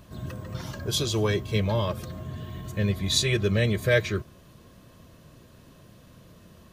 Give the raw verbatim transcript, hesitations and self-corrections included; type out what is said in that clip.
This is the way it came off, and if you see the manufacturer